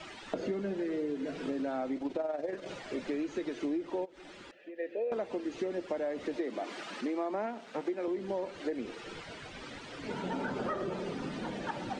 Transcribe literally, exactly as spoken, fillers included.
De la, de la diputada Hertz, que dice que su hijo tiene todas las condiciones para este tema. Mi mamá opina lo mismo de mí.